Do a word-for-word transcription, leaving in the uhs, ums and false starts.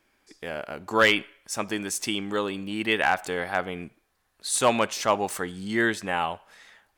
uh, great, something this team really needed after having so much trouble for years now.